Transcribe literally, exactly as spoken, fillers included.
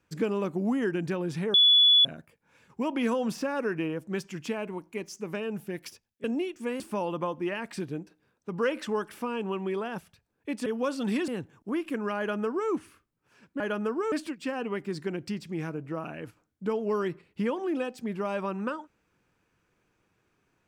is going to look weird until his hair is back. We'll be home Saturday if Mister Chadwick gets the van fixed. A neat van's fault about the accident. The brakes worked fine when we left. It's, it wasn't his van. We can ride on the roof. Ride on the roof. Mister Chadwick is going to teach me how to drive. Don't worry, he only lets me drive on mountains.